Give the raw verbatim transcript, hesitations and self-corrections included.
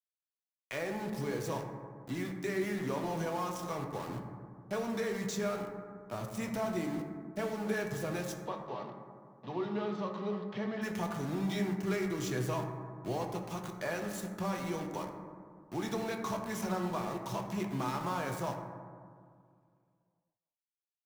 엔 구에서 일 대일 영어회화 수강권, 해운대에 위치한 아, 시타딘 해운대 부산의 숙박권, 놀면서 크는 패밀리파크 웅진 플레이 도시에서 워터파크 앤 스파 이용권, 우리 동네 커피 사랑방 커피 마마에서